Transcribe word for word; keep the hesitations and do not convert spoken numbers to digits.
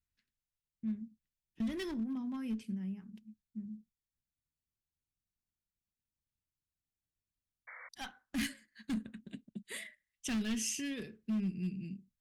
嗯，反正那个无毛猫也挺难养的。嗯，啊，长的是，嗯嗯嗯。